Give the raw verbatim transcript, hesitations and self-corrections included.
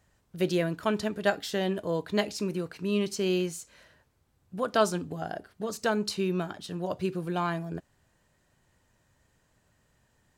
video and content production or connecting with your communities? What doesn't work? What's done too much and what are people relying on?